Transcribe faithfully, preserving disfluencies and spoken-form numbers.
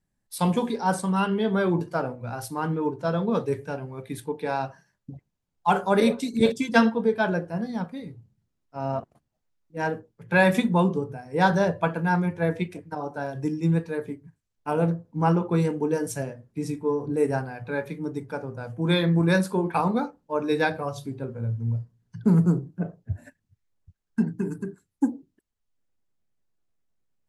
समझो कि आसमान में मैं उड़ता रहूंगा, आसमान में उड़ता रहूंगा और देखता रहूंगा कि इसको क्या। और और एक चीज एक चीज हमको बेकार लगता है ना यहाँ पे। आ, यार, ट्रैफिक बहुत होता है, याद है पटना में ट्रैफिक कितना होता है, दिल्ली में ट्रैफिक। अगर मान लो कोई एम्बुलेंस है, किसी को ले जाना है, ट्रैफिक में दिक्कत होता है, पूरे एम्बुलेंस को उठाऊंगा और ले जाकर हॉस्पिटल पे रख दूंगा।